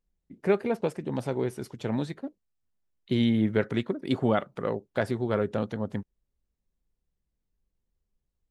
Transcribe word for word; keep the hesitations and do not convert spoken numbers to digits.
Creo que las cosas que yo más hago es escuchar música y ver películas y jugar, pero casi jugar ahorita no tengo tiempo.